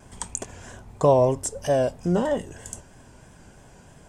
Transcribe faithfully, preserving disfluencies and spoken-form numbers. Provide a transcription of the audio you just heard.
called uh, no.